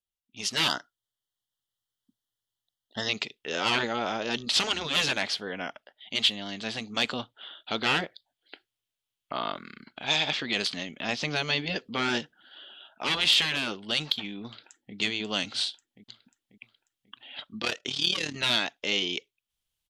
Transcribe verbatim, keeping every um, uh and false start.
He's not. I think uh, uh, someone who is an expert in uh, ancient aliens. I think Michael Haggart. Um, I, I forget his name. I think that might be it. But I'll be sure to link you, or give you links. But he is not a